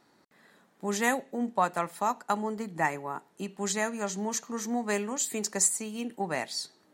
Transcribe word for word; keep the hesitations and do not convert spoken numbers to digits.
Poseu un pot al foc amb un dit d'aigua i poseu-hi els musclos movent-los fins que siguin oberts.